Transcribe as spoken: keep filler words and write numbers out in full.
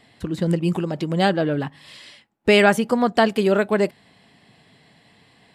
solución del vínculo matrimonial, bla, bla, bla. Pero así como tal que yo recuerde